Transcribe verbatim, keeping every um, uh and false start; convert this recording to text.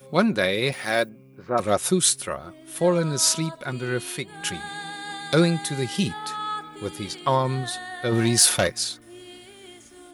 One day had Zarathustra fallen asleep under a fig tree, owing to the heat, with his arms over his face.